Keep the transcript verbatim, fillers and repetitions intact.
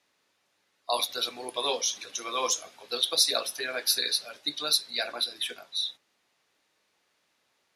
Els desenvolupadors i els jugadors amb comptes especials tenen accés a articles i armes addicionals.